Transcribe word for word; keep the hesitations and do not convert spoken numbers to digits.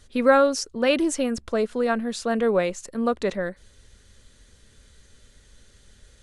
He rose, laid his hands playfully on her slender waist, and looked at her.